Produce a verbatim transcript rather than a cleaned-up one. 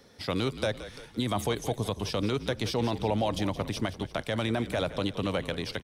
nőttek, nyilván fokozatosan nőttek, és onnantól a marginokat is meg tudták emelni, nem kellett annyit a növekedésre